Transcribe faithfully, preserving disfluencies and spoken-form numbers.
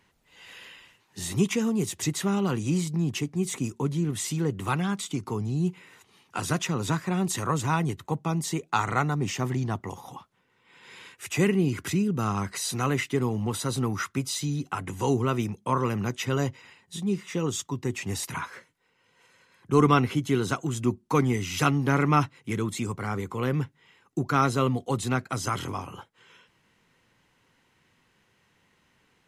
Z ničeho nic přicválal jízdní četnický oddíl v síle dvanácti koní a začal zachránce rozhánět kopanci a ranami šavlí na plocho. V černých přílbách s naleštěnou mosaznou špicí a dvouhlavým orlem na čele z nich šel skutečně strach. Durman chytil za uzdu koně žandarma, jedoucího právě kolem, ukázal mu odznak a zařval.